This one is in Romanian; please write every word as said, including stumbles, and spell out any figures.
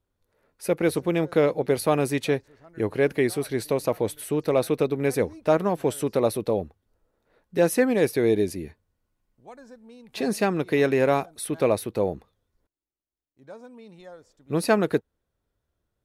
Să presupunem că o persoană zice, eu cred că Iisus Hristos a fost o sută la sută Dumnezeu, dar nu a fost o sută la sută om. De asemenea, este o erezie. Ce înseamnă că El era o sută la sută om? Nu înseamnă că